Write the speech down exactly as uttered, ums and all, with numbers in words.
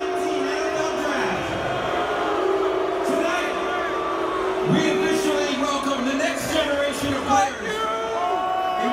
We officially welcome the next generation of players.